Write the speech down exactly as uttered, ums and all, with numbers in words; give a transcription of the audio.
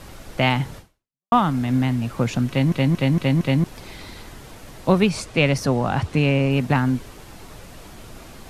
Det var med människor som den, den, den, den, den. Och visst är det så att det ibland